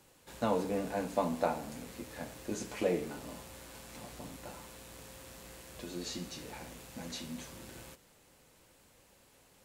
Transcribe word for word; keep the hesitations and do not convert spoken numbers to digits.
那我这边按放大，你可以看，这是 play 嘛，哦，然后放大，就是细节还蛮清楚的。